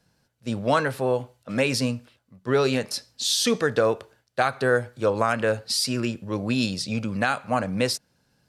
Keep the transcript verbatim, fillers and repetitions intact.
the wonderful, amazing, brilliant, super dope Doctor Yolanda Seely Ruiz. You do not want to miss